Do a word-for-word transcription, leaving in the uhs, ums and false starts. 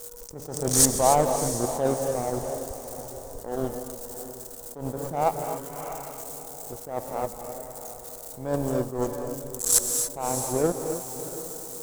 Look at the new bike and replace my old Thundercat, which I've had many a good times with.